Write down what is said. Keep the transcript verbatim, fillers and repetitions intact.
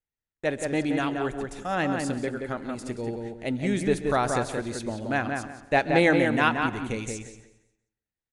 that it's maybe not worth the time of some bigger companies to go and use this process for these small amounts. That may or may not be the case.